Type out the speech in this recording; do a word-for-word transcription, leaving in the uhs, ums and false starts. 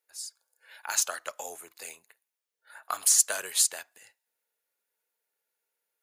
I start to overthink. I'm stutter stepping.